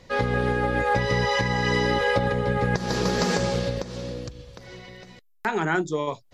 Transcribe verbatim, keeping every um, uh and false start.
Tangan hanzo